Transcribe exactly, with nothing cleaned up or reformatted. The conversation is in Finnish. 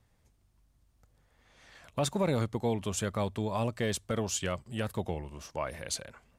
Laskuvarjohyppykoulutus jakautuu alkeis-, perus- ja jatkokoulutusvaiheeseen.